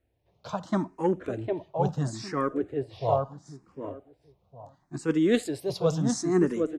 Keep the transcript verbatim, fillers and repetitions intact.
cut him open, cut him open with his sharp with his claws. Sharp claws. And so to Eustace, this was insanity.